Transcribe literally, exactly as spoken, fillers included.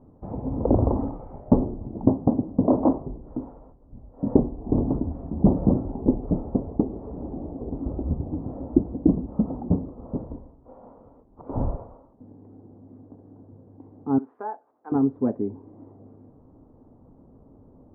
I'm fat and I'm sweaty.